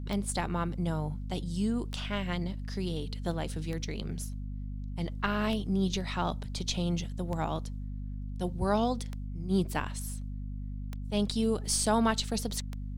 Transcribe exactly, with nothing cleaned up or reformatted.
and stepmom know that you can create the life of your dreams. And I need your help to change the world. The world needs us. Thank you so much for subscribing.